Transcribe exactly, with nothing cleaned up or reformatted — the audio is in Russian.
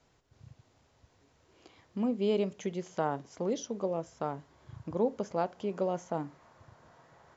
мы верим в чудеса слышу голоса группа сладкие голоса